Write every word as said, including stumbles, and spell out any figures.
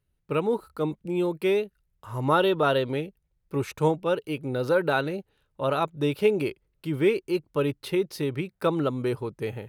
प्रमुख कंपनियों के 'हमारे बारे में' पृष्ठों पर एक नज़र डालें और आप देखेंगे कि वे एक परिच्छेद से भी कम लंबे होते हैं।